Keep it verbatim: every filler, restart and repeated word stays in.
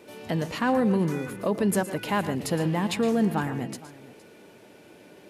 and the power moonroof opens up the cabin to the natural environment.